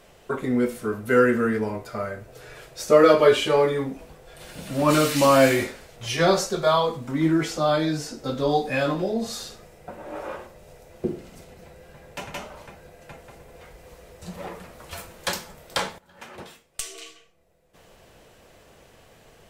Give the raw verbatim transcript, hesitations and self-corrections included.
working with for a very, very long time. Start out by showing you one of my just about breeder size adult animals.